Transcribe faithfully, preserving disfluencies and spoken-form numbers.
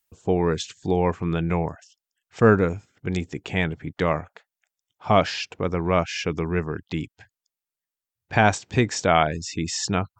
the forest floor from the north, furtive beneath the canopy dark, hushed by the rush of the river deep. Past pigsties he snuck